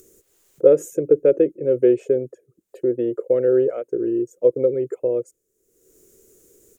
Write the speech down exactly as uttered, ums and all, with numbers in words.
Thus, sympathetic innervation to the coronary arteries ultimately cause